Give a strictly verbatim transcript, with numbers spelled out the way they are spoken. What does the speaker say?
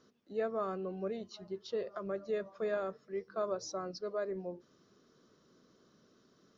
y'abantu muri iki gice, amajyepfo ya afurika, basanzwe bari mu